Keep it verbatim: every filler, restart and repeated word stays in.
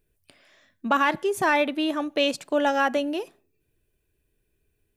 बाहर की साइड भी हम पेस्ट को लगा देंगे।